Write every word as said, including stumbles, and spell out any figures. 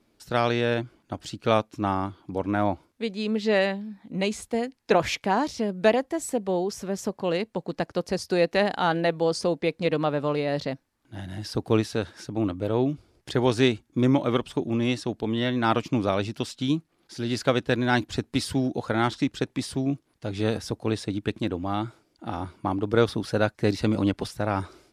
Austrálie, například na Borneo. Vidím, že nejste troškař. Berete sebou své sokoly, pokud takto cestujete, a nebo jsou pěkně doma ve voliéře? Ne, ne, sokoly se sebou neberou. Převozy mimo Evropskou unii jsou poměrně náročnou záležitostí z hlediska veterinárních předpisů, ochranářských předpisů, takže sokoly sedí pěkně doma a mám dobrého souseda, který se mi o ně postará.